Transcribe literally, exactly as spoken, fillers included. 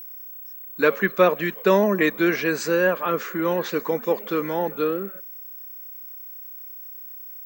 La plupart du temps, les deux geysers influencent le comportement de